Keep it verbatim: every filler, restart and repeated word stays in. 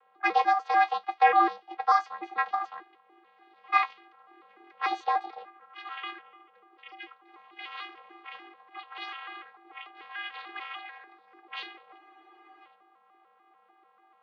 Under those terms, I think they're all the boss ones, not the boss one. I still do.